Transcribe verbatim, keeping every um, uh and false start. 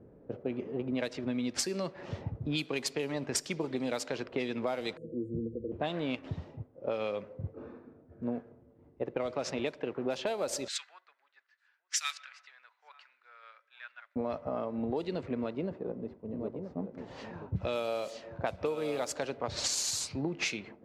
про регенеративную медицину. И про эксперименты с киборгами расскажет Кевин Варвик из Великобритании. Ну, это первоклассный лектор. Приглашаю вас. И в субботу будет соавтор Стивена Хокинга Леонард Млодинов, или Младинов, я до сих пор не Младинов, который расскажет про случай